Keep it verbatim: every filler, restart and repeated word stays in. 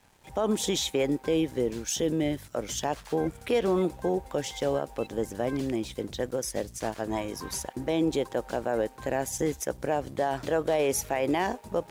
Po mszy świętej wyruszymy w orszaku w kierunku kościoła pod wezwaniem Najświętszego Serca Pana Jezusa. Będzie to kawałek trasy, co prawda droga jest fajna, bo